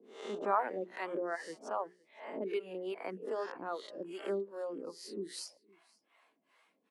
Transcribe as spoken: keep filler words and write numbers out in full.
The jar, like Pandora herself, had been made and filled out of the ill will of Zeus.